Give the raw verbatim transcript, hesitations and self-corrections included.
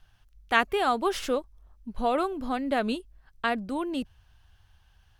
তাতে অবশ্য ভড়ংভণ্ডামি আর দুর্নীতি